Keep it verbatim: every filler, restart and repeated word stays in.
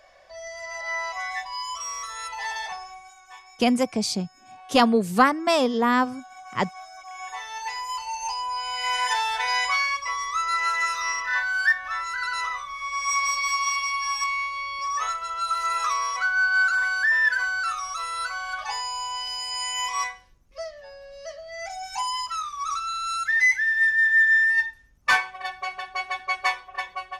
כן, זה קשה. כי המובן מאליו,